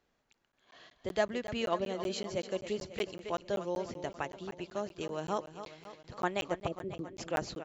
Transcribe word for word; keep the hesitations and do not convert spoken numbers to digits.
The W P organisation secretaries played important roles in the party because they were helped to connect the party to its grassroots.